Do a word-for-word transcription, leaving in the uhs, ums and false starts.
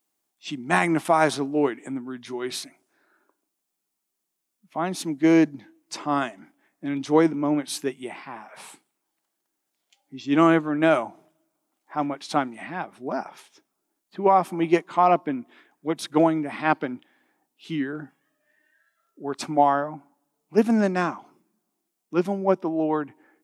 She magnifies the Lord in the rejoicing. Find some good time and enjoy the moments that you have. Because you don't ever know how much time you have left. Too often we get caught up in what's going to happen here or tomorrow. Live in the now. Live on what the Lord